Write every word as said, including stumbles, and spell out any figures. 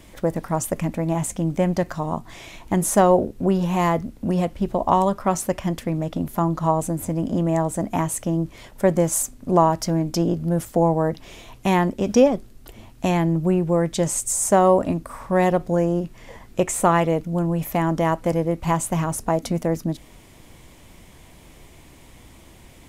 with across the country and asking them to call. And so we had we had people all across the country making phone calls and sending emails and asking for this law to indeed move forward. And it did. And we were just so incredibly excited when we found out that it had passed the House by a two-thirds majority.